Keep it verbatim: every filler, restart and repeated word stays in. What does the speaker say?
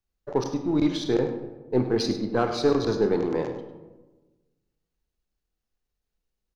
constituir-se en precipitar-se els esdeveniments.